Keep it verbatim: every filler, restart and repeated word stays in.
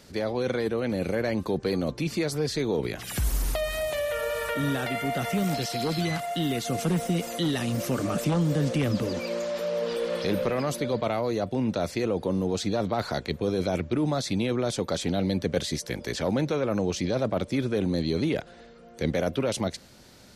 Thiago Herrero en Herrera en Cope, Noticias de Segovia. La Diputación de Segovia les ofrece la información del tiempo. El pronóstico para hoy apunta a cielo con nubosidad baja que puede dar brumas y nieblas ocasionalmente persistentes. Aumento de la nubosidad a partir del mediodía. Temperaturas máximas